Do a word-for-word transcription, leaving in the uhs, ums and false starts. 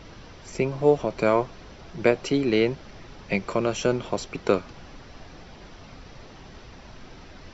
Sing Hoe Hotel Beatty Lane and Connexion Hospital